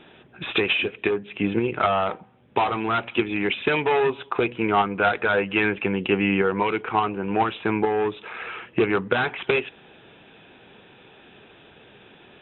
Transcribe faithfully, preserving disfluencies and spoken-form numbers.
stay shifted, excuse me. Uh, bottom left gives you your symbols. Clicking on that guy again is going to give you your emoticons and more symbols. You have your backspace